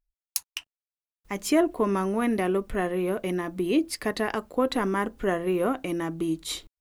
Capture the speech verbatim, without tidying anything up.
Achiel kuom ang'wen ndalo prariyo en abich kata a kwota mar prariyo en abich.